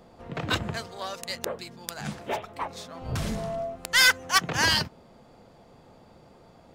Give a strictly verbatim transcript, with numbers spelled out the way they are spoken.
I love hitting people with that fucking shovel.